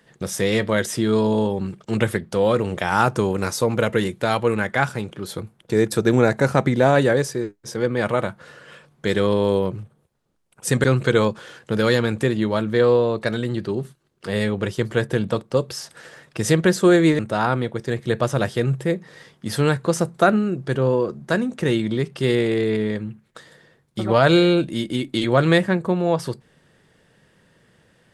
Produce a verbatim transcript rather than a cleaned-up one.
No sé, puede haber sido un reflector, un gato, una sombra proyectada por una caja incluso. Que de hecho tengo una caja apilada y a veces se ve media rara. Pero siempre, pero no te voy a mentir, yo igual veo canales en YouTube, eh, como por ejemplo este, el Doc Tops, que siempre sube videos de cuestiones que le pasa a la gente, y son unas cosas tan, pero tan increíbles que igual, y- y- igual me dejan como asustado.